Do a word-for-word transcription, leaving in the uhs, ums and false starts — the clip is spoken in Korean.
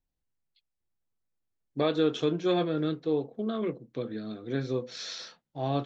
맞아. 전주 하면은 또 콩나물 국밥이야. 그래서 아,